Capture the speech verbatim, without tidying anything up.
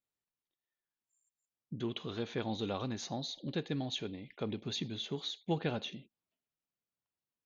D'autres références de la Renaissance ont été mentionnées comme de possibles sources pour Carracci.